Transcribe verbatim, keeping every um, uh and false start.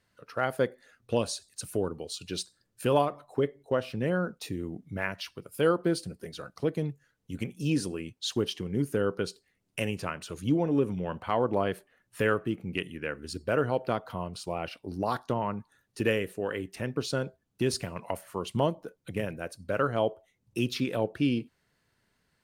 no traffic. Plus, it's affordable. So just fill out a quick questionnaire to match with a therapist. And if things aren't clicking, you can easily switch to a new therapist anytime. So if you want to live a more empowered life, therapy can get you there. Visit betterhelp.com slash locked on today for a ten percent discount off the first month. Again, that's BetterHelp, H E L P